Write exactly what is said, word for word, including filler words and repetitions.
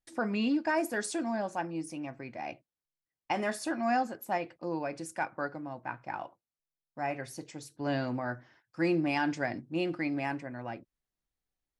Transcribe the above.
for me, you guys, there's certain oils I'm using every day. And there's certain oils, it's like, oh, I just got bergamot back out, right? Or citrus bloom or green mandarin. Me and green mandarin are like